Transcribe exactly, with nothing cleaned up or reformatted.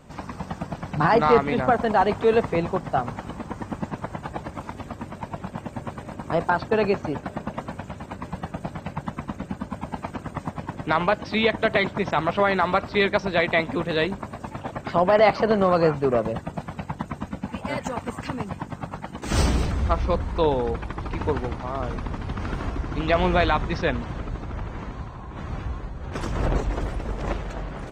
ভাই তেত্রিশ পার্সেন্ট আরেকটু হলে ফেল করতাম ভাই পাস করে গেছি নাম্বার তিন একটা ট্যাঙ্ক নিছে আমরা সবাই নাম্বার তিন এর কাছে যাই ট্যাঙ্কে উঠে যাই সবাই একসাথে নোভা গ্যাস দৌড়াবে সত্য কি করব ভাই ইনজামুল ভাই লাভ দিছেন